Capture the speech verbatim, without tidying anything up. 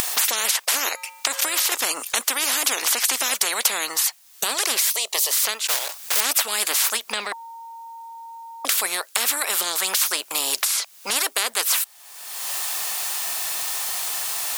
slash pack for free shipping and three hundred sixty-five day returns. Quality sleep is essential. That's why the Sleep Number for your ever-evolving sleep needs. Need a bed that's